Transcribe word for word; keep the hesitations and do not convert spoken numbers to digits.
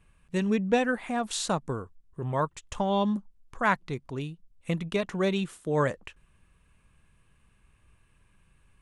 "Then we'd better have supper," remarked Tom practically, "and get ready for it."